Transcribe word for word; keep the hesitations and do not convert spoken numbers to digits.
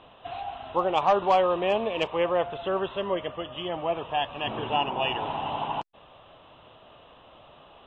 We're going to hardwire them in, and if we ever have to service them, we can put G M WeatherPack connectors on them later.